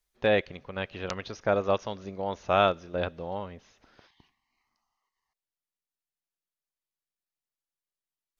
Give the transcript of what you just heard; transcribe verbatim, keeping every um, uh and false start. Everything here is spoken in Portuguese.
técnico, né? Que geralmente os caras altos são desengonçados e lerdões.